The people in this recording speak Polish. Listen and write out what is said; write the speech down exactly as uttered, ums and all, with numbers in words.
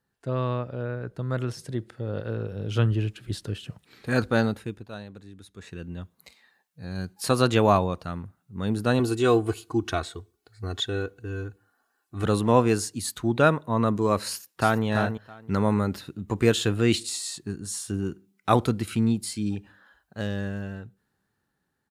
to, to Meryl Streep rządzi rzeczywistością. To ja odpowiem na twoje pytanie bardziej bezpośrednio. Co zadziałało tam? Moim zdaniem zadziałał wehikuł czasu. To znaczy w rozmowie z Eastwoodem ona była w stanie na moment po pierwsze wyjść z autodefinicji